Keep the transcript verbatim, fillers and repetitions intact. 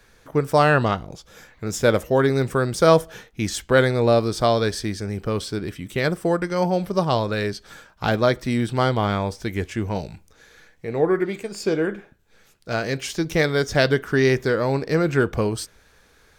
frequent flyer miles. And instead of hoarding them for himself, he's spreading the love this holiday season. He posted, "If you can't afford to go home for the holidays, I'd like to use my miles to get you home." In order to be considered, uh, interested candidates had to create their own Imager post.